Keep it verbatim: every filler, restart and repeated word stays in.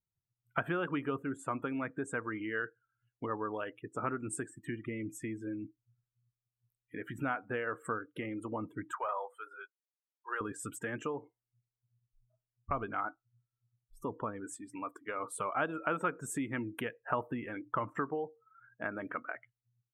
I feel like we go through something like this every year where we're like, it's a one hundred sixty-two game season. And if he's not there for games one through twelve, is it really substantial? Probably not. Still plenty of the season left to go. So I just, I just like to see him get healthy and comfortable and then come back.